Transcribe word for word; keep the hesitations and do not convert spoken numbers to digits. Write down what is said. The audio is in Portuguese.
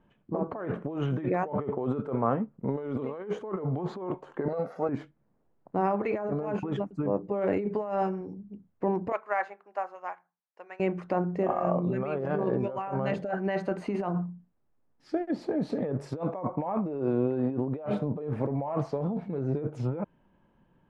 Não, pá, e depois digo Obrigada. qualquer coisa também, mas de resto, olha, boa sorte, fiquei mesmo feliz. Ah, obrigada Fiquei pela mesmo feliz ajuda por ti. pela- por- e pela, por, pela coragem que me estás a dar. Também é importante ter Ah, os não, amigos do, é, do meu lado exatamente. nesta, nesta decisão. Sim, sim, sim, a decisão está tomada, e ligaste-me para informar só, mas a decisão